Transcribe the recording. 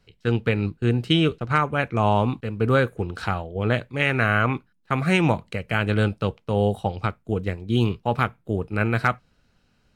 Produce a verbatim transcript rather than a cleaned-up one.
ซึ่งเป็นพื้นที่สภาพแวดล้อมเต็มไปด้วยขุนเขาและแม่น้ำทำให้เหมาะแก่การเจริญเติบโตของผักกูดอย่างยิ่งเพราะผักกูดนั้นนะครับ